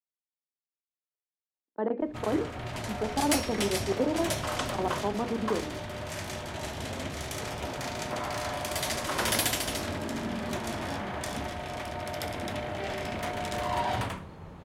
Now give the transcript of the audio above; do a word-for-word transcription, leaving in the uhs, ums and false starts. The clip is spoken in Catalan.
Per aquest coll hi passava el camí de Figueres a la Coma d'Urgell.